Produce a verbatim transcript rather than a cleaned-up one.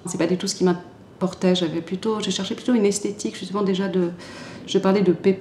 C'est pas du tout ce qui m'importait, j'avais plutôt, je cherchais plutôt une esthétique justement déjà de, je parlais de pépins.